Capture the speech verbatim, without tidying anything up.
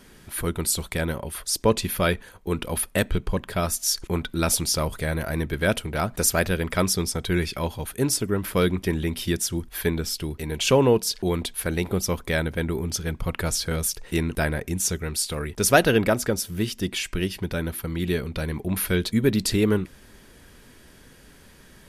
Folg uns doch gerne auf Spotify und auf Apple Podcasts und lass uns da auch gerne eine Bewertung da. Des Weiteren kannst du uns natürlich auch auf Instagram folgen. Den Link hierzu findest du in den Shownotes und verlinke uns auch gerne, wenn du unseren Podcast hörst, in deiner Instagram-Story. Des Weiteren ganz, ganz wichtig, sprich mit deiner Familie und deinem Umfeld über die Themen